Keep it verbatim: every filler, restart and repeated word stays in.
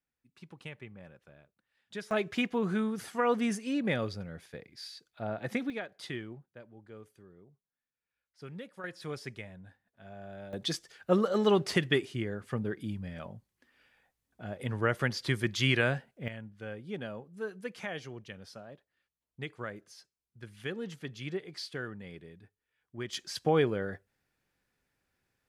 People can't be mad at that. Just like people who throw these emails in our face. Uh, I think we got two that we'll go through. So Nick writes to us again. Uh, just a, a little tidbit here from their email uh, in reference to Vegeta and the, you know, the, the casual genocide. Nick writes, the village Vegeta exterminated, which, spoiler,